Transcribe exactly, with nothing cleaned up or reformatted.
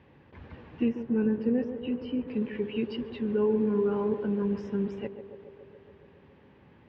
This monotonous duty contributed to low morale among some sailors.